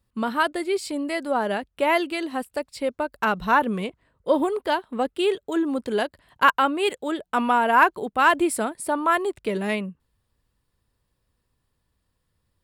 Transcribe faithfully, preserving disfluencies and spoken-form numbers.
महादजी शिंदे द्वारा कयल गेल हस्तक्षेपक आभारमे ओ हुनका वकील उल मुतलक आ अमीर उल अमाराक उपाधिसँ सम्मानित कयलनि।